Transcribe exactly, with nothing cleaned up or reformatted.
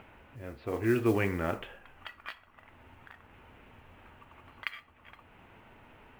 And so here's the wing nut.